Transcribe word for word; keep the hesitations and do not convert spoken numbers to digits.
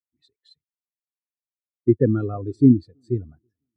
Pitemmällä oli siniset silmät.